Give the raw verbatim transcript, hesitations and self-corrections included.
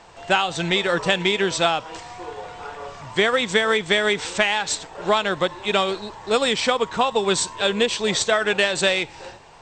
thousand meter or ten meters. Uh, very, very, very fast runner. But, you know, Lilia Shobakova was initially started as a